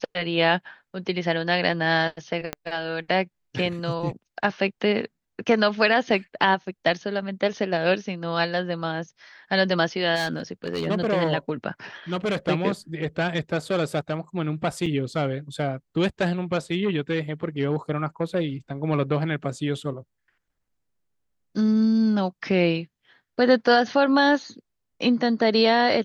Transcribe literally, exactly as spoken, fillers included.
gustaría utilizar una granada cegadora que no afecte, que no fuera a sec- a afectar solamente al celador, sino a las demás, a los demás ciudadanos, y pues ellos No, no tienen la pero, culpa. no, pero Porque, estamos, está, está sola, o sea, estamos como en un pasillo, ¿sabes? O sea, tú estás en un pasillo, yo te dejé porque iba a buscar unas cosas y están como los dos en el pasillo solo. mm, ok. Pues de todas formas, intentaría